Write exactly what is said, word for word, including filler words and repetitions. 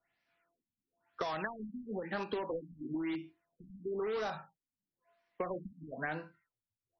ก่อนหน้าที่เหมือนทำตัวปกติดูรู้ล่ะว่าเขาแบบนั้น